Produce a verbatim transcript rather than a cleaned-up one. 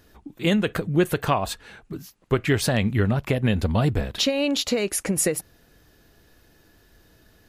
in the with the cot, but you're saying you're not getting into my bed. Change takes consistency.